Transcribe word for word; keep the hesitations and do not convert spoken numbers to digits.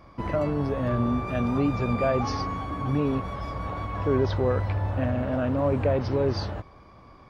He comes and, and leads and guides me through this work, and, and I know he guides Liz